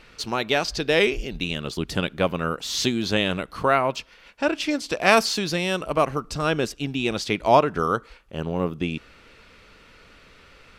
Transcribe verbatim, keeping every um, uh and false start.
My guest today, Indiana's Lieutenant Governor Suzanne Crouch. Had a chance to ask Suzanne about her time as Indiana State Auditor and one of the